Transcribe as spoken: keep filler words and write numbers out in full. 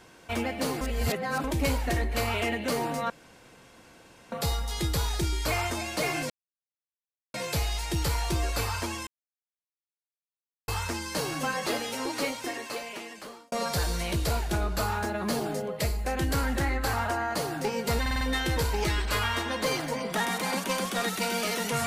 खेड़ दूं वीर जाऊं खेतर खेड़ दूं बादलियों खेतर खेड़ दूं तने तो खबर हूँ ट्रैक्टर नो ड्राइवर डीजल ना रुपया आग दे उधारे खेतर खेड़ दूं।